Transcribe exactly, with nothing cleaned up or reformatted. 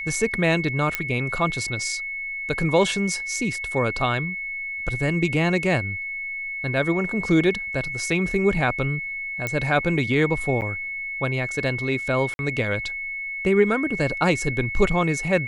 The sick man did not regain consciousness. The convulsions ceased for a time, but then began again, and everyone concluded that the same thing would happen as had happened a year before, when he accidentally fell from the garret. They remembered that ice had been put on his head